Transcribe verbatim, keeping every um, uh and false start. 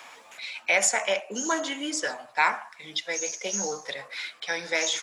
Essa é uma divisão, tá? A gente vai ver que tem outra, que ao invés de